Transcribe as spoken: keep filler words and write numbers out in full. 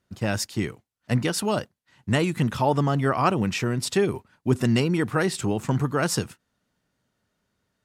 Podcast Q. And guess what? Now you can call them on your auto insurance too with the Name Your Price tool from Progressive.